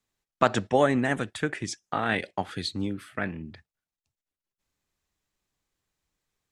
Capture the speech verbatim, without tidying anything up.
But the boy never took his eye off his new friend.